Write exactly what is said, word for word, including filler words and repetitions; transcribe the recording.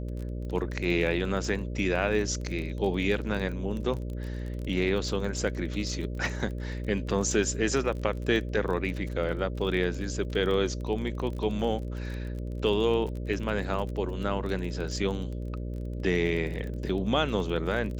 porque hay unas entidades que gobiernan el mundo y ellos son el sacrificio. Entonces esa es la parte terrorífica, ¿verdad? Podría decirse, pero es cómico como todo es manejado por una organización de, de humanos, ¿verdad? Entonces